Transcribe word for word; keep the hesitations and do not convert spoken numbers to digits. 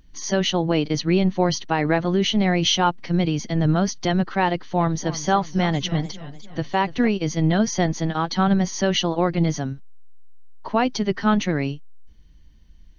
social weight is reinforced by revolutionary shop committees and the most democratic forms of self-management. The factory is in no sense an autonomous social organism. Quite to the contrary.